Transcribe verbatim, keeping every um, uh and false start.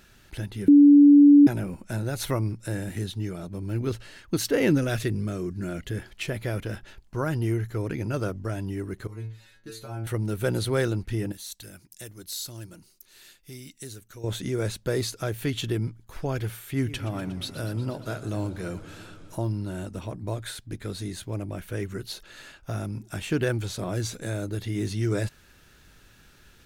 Plenty of piano. Uh, that's from uh, his new album. And we'll, we'll stay in the Latin mode now to check out a brand new recording, another brand new recording, this time from the Venezuelan pianist uh, Edward Simon. He is, of course, U S based. I featured him quite a few times, uh, not that long ago, on uh, the Hot Box, because he's one of my favourites. Um, I should emphasise uh, that he is U S